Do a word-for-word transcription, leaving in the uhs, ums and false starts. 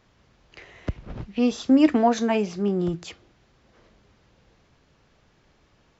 весь мир можно изменить